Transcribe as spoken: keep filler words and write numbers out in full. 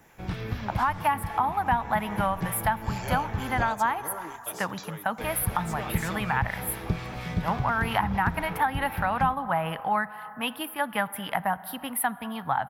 A podcast all about letting go of the stuff we don't need in our lives so that we can focus on what truly matters. Don't worry, I'm not going to tell you to throw it all away or make you feel guilty about keeping something you love.